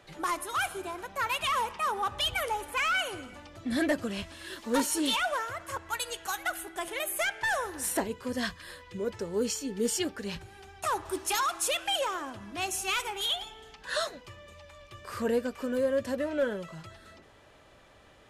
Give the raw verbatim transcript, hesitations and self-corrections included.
まずは秘伝のタレで和えたワピの冷菜。なんだこれ、美味しい。お次はたっぷり煮込んだフカヒレスープ。最高だ。もっと美味しい飯をくれ。特徴チンビヤン、召し上がり。これがこの世の食べ物なのか。